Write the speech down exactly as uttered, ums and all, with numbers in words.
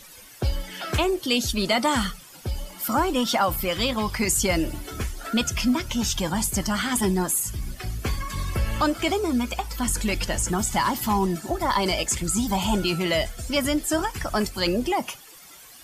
Endlich wieder da. Freu dich auf Ferrero-Küsschen mit knackig gerösteter Haselnuss. Und gewinne mit etwas Glück das neueste iPhone oder eine exklusive Handyhülle. Wir sind zurück und bringen Glück.